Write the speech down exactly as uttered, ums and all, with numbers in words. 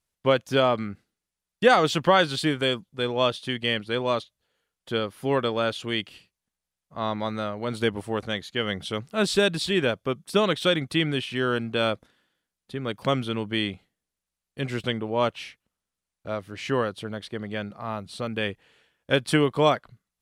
But, um, yeah, I was surprised to see that they, they lost two games. They lost to Florida last week um, on the Wednesday before Thanksgiving. So I was sad to see that. But still an exciting team this year, and uh, a team like Clemson will be interesting to watch uh, for sure. It's our next game again on Sunday at two o'clock.